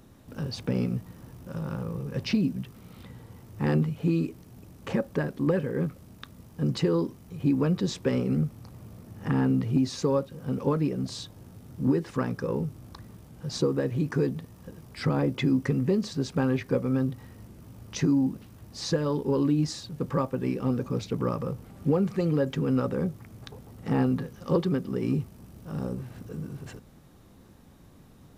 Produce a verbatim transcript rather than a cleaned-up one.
uh, Spain uh, achieved. And he kept that letter until he went to Spain and he sought an audience with Franco so that he could try to convince the Spanish government to sell or lease the property on the Costa Brava. One thing led to another, and ultimately uh,